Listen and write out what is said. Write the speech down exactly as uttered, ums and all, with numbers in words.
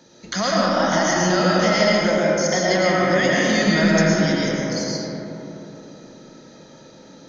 Conroe has no paved roads and there are very few motor vehicles.